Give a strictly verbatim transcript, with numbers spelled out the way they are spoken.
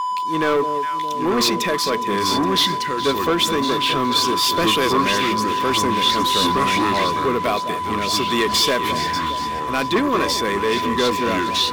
You know, when we see text like this, the first thing that comes, especially as Americans, the first thing that comes to our mind are, what about them? You know, so the exceptions. And I do want to say that if you go throughout